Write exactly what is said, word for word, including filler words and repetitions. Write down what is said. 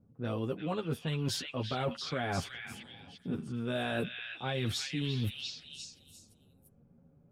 though, that one of the things about craft that I have seen